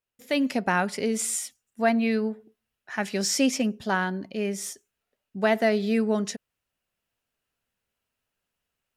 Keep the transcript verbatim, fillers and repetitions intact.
think about is when you have your seating plan is whether you want to